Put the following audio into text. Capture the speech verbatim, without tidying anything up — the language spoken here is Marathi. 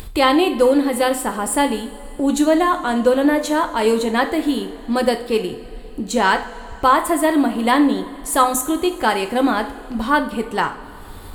त्याने दोन हजार सहा साली उज्ज्वला आंदोलनाच्या आयोजनातही मदत केली, ज्यात पाच हजार महिलांनी सांस्कृतिक कार्यक्रमात भाग घेतला.